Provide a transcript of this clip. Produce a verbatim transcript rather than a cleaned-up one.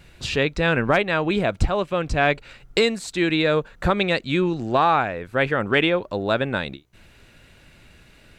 Shakedown, and right now we have Telephone Tag in studio coming at you live right here on Radio eleven ninety.